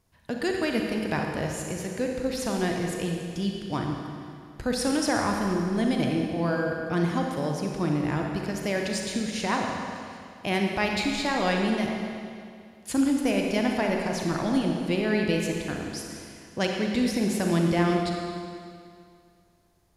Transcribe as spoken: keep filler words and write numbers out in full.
A good way to think about this is a good persona is a deep one. Personas are often limiting or unhelpful, as you pointed out, because they are just too shallow. And by too shallow, I mean that sometimes they identify the customer only in very basic terms, like reducing someone down to